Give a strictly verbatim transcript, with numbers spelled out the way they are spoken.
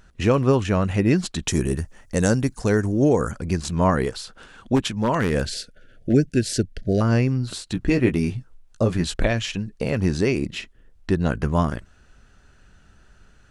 Jean Valjean had instituted an undeclared war against Marius, which Marius, with the sublime stupidity of his passion and his age, did not divine.